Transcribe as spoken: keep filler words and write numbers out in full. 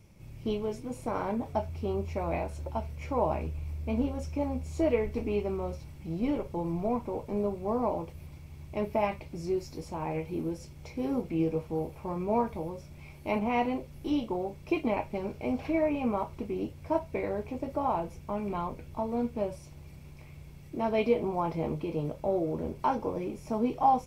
He was the son of King Troas of Troy, and he was considered to be the most beautiful mortal in the world. In fact, Zeus decided he was too beautiful for mortals, and had an eagle kidnap him and carry him up to be cupbearer to the gods on Mount Olympus. Now they didn't want him getting old and ugly, so he also